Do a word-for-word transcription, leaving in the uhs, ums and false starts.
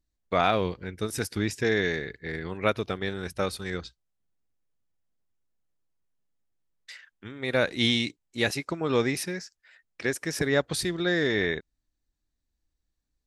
Wow, entonces estuviste eh, un rato también en Estados Unidos. Mm, Mira, y, y así como lo dices, ¿crees que sería posible